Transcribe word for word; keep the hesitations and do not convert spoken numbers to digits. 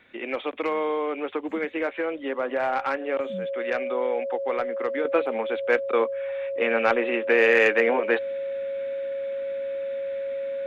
Y nosotros, nuestro grupo de investigación lleva ya años estudiando un poco la microbiota, somos expertos en análisis de, de, de